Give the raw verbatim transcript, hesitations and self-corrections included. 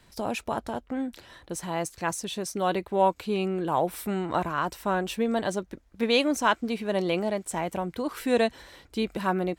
Ausdauersportarten. Das heißt klassisches Nordic Walking, Laufen, Radfahren, Schwimmen, also Be- Bewegungsarten, die ich über einen längeren Zeitraum durchführe, die haben eine